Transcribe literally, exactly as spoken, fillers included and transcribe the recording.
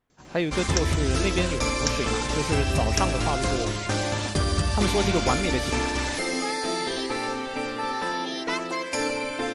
还有一个就是那边有很多水嘛，就是早上的话，如果他们说这个完美的情况。